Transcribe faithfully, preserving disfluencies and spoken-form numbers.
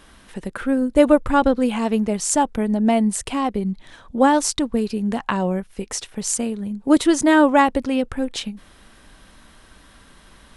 For the crew, they were probably having their supper in the men's cabin whilst awaiting the hour fixed for sailing, which was now rapidly approaching.